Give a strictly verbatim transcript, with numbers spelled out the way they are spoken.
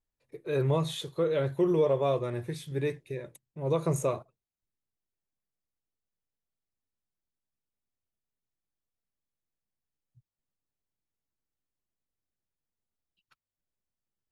الماتش كل- يعني كله ورا بعض، يعني مفيش بريك، يعني الموضوع كان صعب.